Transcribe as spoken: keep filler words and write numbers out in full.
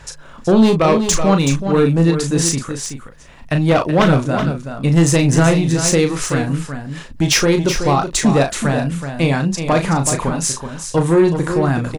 Only about twenty were admitted to the secret. And yet one of them, in his anxiety to save a friend, betrayed the plot to that friend and, by consequence, averted the calamity.